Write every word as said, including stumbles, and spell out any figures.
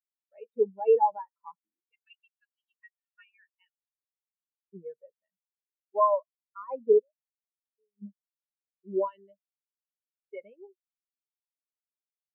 right? To write all that copy. It might be something you had to hire out in your business. Well, I did it in one sitting.